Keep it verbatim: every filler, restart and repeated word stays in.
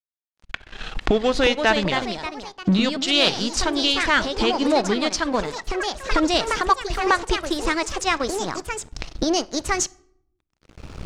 보고서에 따르면 뉴욕주의 이천 개 이상 대규모 물류 창고는 현재 삼억 평방피트 이상을 차지하고 있으며 이는 이천십